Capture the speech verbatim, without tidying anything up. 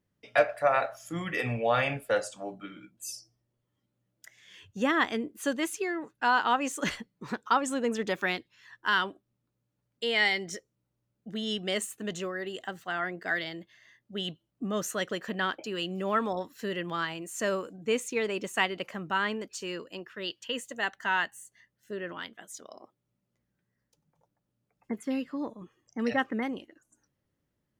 Epcot Food and Wine Festival booths. Yeah, and so this year, uh, obviously, obviously things are different, um, and we missed the majority of Flower and Garden. We most likely could not do a normal food and wine, so this year they decided to combine the two and create Taste of Epcot's Food and Wine Festival. It's very cool, and we yeah. got the menus.